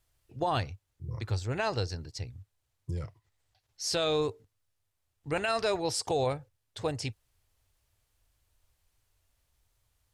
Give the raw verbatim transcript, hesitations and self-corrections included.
Why? No. Because Ronaldo's in the team. Yeah. So Ronaldo will score twenty